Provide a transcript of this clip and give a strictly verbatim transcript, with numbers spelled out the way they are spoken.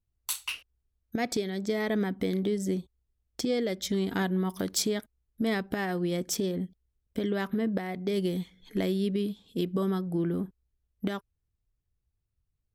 Martin Ojara Mapinduzi tye lacung i ot moko cik me apar wiye acel pi lwak me bar dege layibi i boma Gulu dok